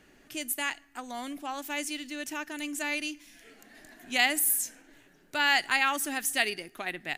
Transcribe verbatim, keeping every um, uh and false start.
Kids, that alone qualifies you to do a talk on anxiety. Yes, but I also have studied it quite a bit.